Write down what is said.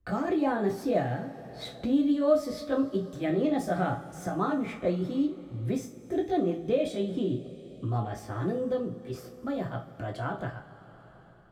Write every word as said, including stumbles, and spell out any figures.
कार्यानस्य stereo system इत्यनेन सह समाविष्टैः विस्तृतनिर्देशैः मम सानन्दं विस्मयः प्रजातः।